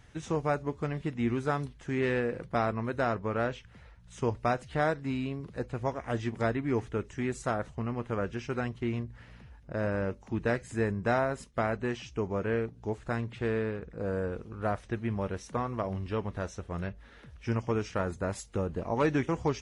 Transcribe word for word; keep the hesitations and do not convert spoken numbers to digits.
صحبت بکنیم که دیروزم توی برنامه دربارش صحبت کردیم. اتفاق عجیب غریبی افتاد. توی سردخونه متوجه شدن که این کودک زنده است. بعدش دوباره گفتن که رفته بیمارستان و اونجا متاسفانه جون خودش رو از دست داده. آقای دکتر خوش